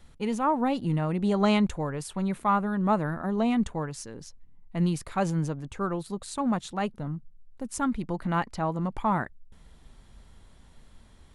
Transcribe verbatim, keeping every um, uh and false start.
It is all right, you know, to be a land tortoise when your father and mother are land tortoises, and these cousins of the turtles look so much like them that some people cannot tell them apart.